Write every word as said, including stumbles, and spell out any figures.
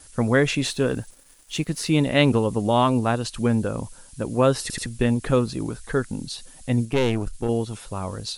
From where she stood, she could see an angle of the long latticed window that was to have been cozy with curtains and gay with bowls of flowers.